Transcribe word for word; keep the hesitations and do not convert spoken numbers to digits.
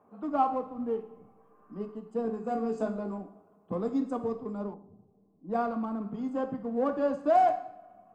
రద్దు కాబోతుంది. మీకు ఇచ్చే రిజర్వేషన్లను తొలగించబోతున్నారు. ఇవాళ మనం బీజేపీకి ఓటేస్తే